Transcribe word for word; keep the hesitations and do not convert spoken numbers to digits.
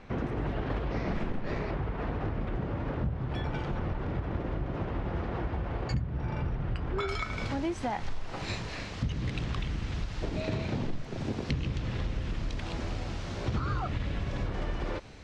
What is that?